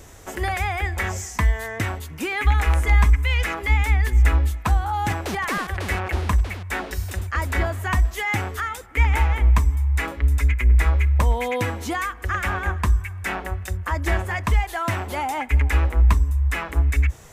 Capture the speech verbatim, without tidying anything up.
Give up selfishness. Oh, yeah. I just a dread out there. Oh, yeah. I just a dread out there.